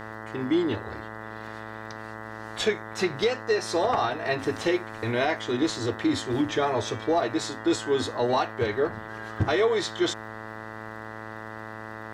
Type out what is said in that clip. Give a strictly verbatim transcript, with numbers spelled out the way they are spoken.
conveniently. To, to get this on and to take, and actually this is a piece Luciano supplied, this is this was a lot bigger. I always just